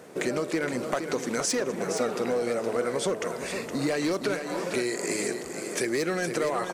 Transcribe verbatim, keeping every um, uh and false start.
que no tienen impacto financiero, por lo tanto no debiéramos ver a nosotros. Y hay otras que eh, se vieron en trabajo